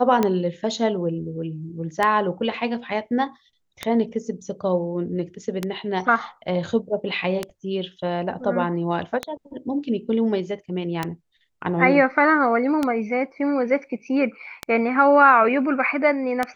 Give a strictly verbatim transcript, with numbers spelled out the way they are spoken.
طبعا الفشل وال... وال... والزعل وكل حاجة في حياتنا بتخلينا نكتسب ثقة ونكتسب ان احنا صح. آه، خبرة في الحياة كتير. فلا مم. طبعا هو الفشل ممكن يكون له مميزات كمان يعني عن ايوه عيوب. فعلا، هو ليه مميزات، فيه مميزات كتير. يعني هو عيوبه الوحيدة ان